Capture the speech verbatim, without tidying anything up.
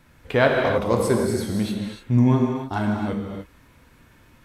aber trotzdem ist es für mich nur ein